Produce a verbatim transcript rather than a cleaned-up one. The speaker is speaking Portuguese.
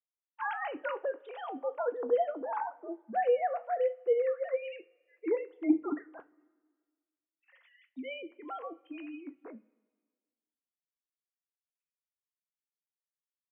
Ai, Saltatinho, o total de zero, gato. Daí ela apareceu, e aí? E aí, quem toca? Gente, que maluquice.